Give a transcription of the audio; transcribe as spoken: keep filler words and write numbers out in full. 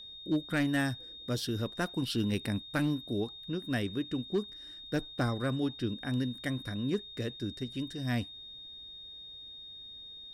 Ukraine và sự hợp tác quân sự ngày càng tăng của nước này với Trung Quốc đã tạo ra môi trường an ninh căng thẳng nhất kể từ Thế chiến thứ hai.